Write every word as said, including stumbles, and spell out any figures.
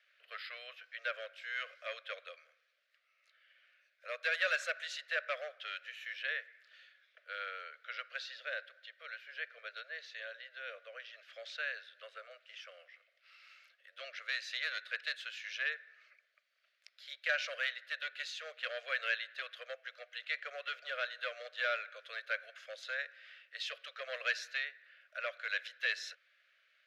Autre chose, une aventure à hauteur d'homme. Alors derrière la simplicité apparente du sujet, euh, que je préciserai un tout petit peu, le sujet qu'on m'a donné, c'est un leader d'origine française dans un monde qui change. Et donc je vais essayer de traiter de ce sujet qui cache en réalité deux questions qui renvoient à une réalité autrement plus compliquée. Comment devenir un leader mondial quand on est un groupe français, et surtout comment le rester alors que la vitesse